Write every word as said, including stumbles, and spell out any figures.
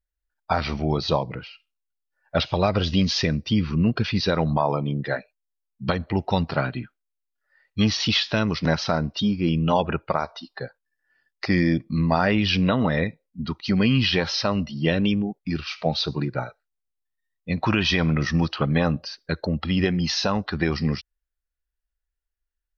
às boas obras. As palavras de incentivo nunca fizeram mal a ninguém. Bem pelo contrário. Insistamos nessa antiga e nobre prática, que mais não é do que uma injeção de ânimo e responsabilidade. Encorajemo-nos mutuamente a cumprir a missão que Deus nos dá.